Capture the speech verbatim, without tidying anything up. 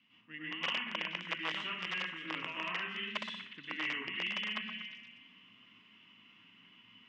Remind them to be subject to authorities, to be obedient,